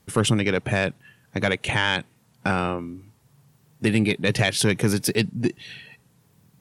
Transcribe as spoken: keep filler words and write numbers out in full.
the first one to get a pet. I got a cat. Um, they didn't get attached to it because it's it.